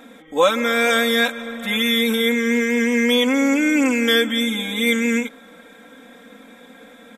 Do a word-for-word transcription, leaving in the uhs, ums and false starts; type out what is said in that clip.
وما يأتيهم من نبي